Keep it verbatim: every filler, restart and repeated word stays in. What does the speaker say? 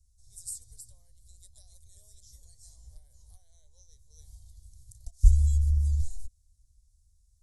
He's a superstar, and you can get that like a million views right now. All right, all right, all right. We'll leave. We'll leave.